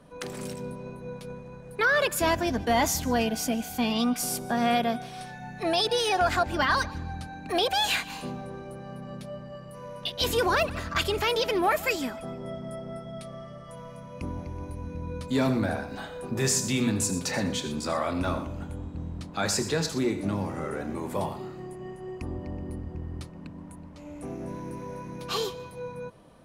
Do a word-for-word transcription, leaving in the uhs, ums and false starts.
Not exactly the best way to say thanks, but uh, maybe it'll help you out? Maybe? If you want, I can find even more for you. Young man, this demon's intentions are unknown. I suggest we ignore her and move on.